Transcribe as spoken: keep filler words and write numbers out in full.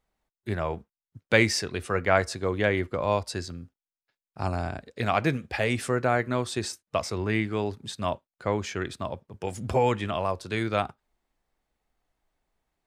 you know, basically for a guy to go, yeah, you've got autism. And, uh, you know, I didn't pay for a diagnosis. That's illegal. It's not kosher. It's not above board. You're not allowed to do that.